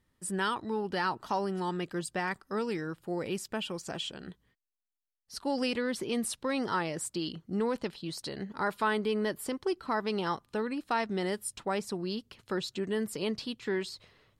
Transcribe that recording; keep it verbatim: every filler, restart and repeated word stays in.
has not ruled out calling lawmakers back earlier for a special session. School leaders in Spring I S D, north of Houston, are finding that simply carving out thirty-five minutes twice a week for students and teachers